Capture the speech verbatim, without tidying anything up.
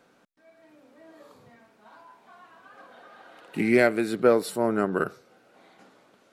Do you have Isabel's phone number?